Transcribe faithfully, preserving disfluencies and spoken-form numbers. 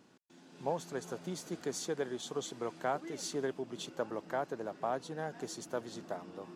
Mostra le statistiche sia delle risorse bloccate sia delle pubblicità bloccate della pagina che si sta visitando.